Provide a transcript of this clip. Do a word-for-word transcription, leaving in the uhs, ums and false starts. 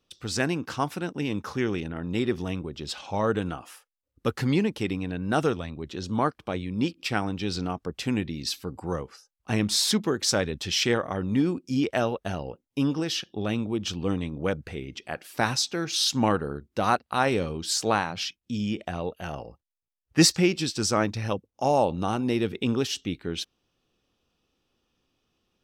Presenting confidently and clearly in our native language is hard enough, but communicating in another language is marked by unique challenges and opportunities for growth. I am super excited to share our new E L L, English Language Learning webpage at fastersmarter.io slash ELL. This page is designed to help all non-native English speakers